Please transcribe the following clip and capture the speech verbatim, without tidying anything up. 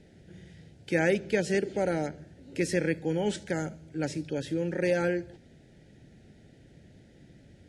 ¿Qué hay que hacer para que se reconozca la situación real